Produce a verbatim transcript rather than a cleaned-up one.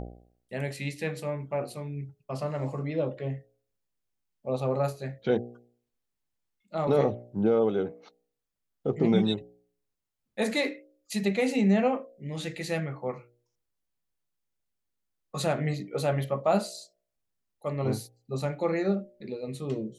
Ya no existen, son, son pasan a mejor vida o qué. ¿O los ahorraste? Sí. Ah, ok. No, ya vale. Hasta un año. Es que si te cae ese dinero, no sé qué sea mejor. O sea, mis, o sea, mis papás, cuando mm. les los han corrido y les dan su,